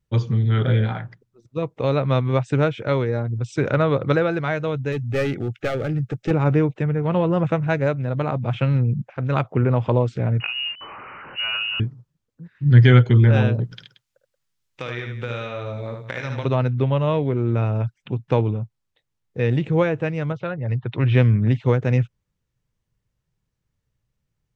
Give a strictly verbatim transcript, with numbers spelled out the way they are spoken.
بص من غير اي حاجه. بالظبط اه. لا ما ما بحسبهاش قوي يعني، بس انا ب- بلاقي بقى اللي معايا دوت ده اتضايق وبتاع، وقال لي انت بتلعب ايه وبتعمل ايه، وانا والله ما فاهم حاجه يا ابني، انا بلعب عشان احنا بنلعب كلنا وخلاص يعني. ده كده كلنا على آه فكره. طيب آه بعيدا برضو عن الدومنه وال- والطاوله، آه ليك هوايه تانية مثلا؟ يعني انت بتقول جيم، ليك هوايه تانية؟